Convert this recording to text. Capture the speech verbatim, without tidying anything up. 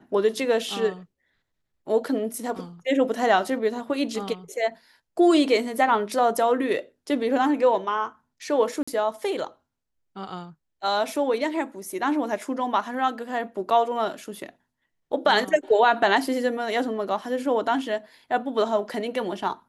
我对这个是，嗯我可能其他不嗯接受不太了。就比如他会一直给一嗯些故意给一些家长制造焦虑，就比如说当时给我妈说我数学要废了，嗯嗯呃，说我一定要开始补习。当时我才初中吧，他说让哥开始补高中的数学。我本来就在嗯。国外，本来学习就没有要求那么高，他就说我当时要不补的话，我肯定跟不上。